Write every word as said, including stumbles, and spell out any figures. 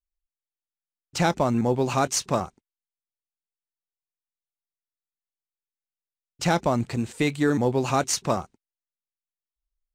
Tap on mobile hotspot. Tap on Configure mobile hotspot.